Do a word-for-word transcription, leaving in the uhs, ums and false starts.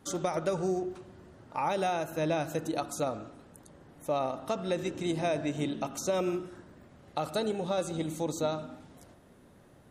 بعده على ثلاثة أقسام. فقبل ذكر هذه الأقسام أغتنم هذه الفرصة